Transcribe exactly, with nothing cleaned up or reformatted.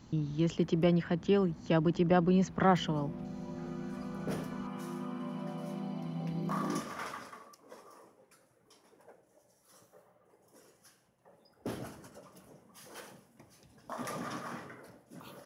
Если тебя не хотел, я бы тебя бы не спрашивал.